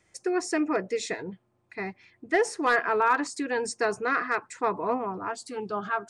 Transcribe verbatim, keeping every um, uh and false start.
Let's do a simple addition. Okay, this one a lot of students does not have trouble. A lot of students don't have